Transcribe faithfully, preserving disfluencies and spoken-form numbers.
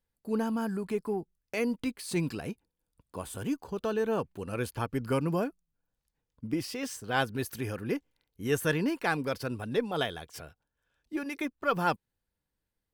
कुनामा लुकेको एन्टिक सिङ्कलाई कसरी खोतलेर पुनर्स्थापित गर्नुभयो? विशेष राजमिस्त्रीहरूले यसरी नै काम गर्छन् भन्ने मलाई लाग्छ। यो निकै प्रभाव